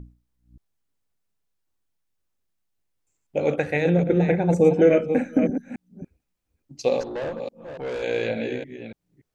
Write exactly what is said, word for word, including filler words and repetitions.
لو تخيلنا كل حاجة حصلت لنا إن شاء الله، ويعني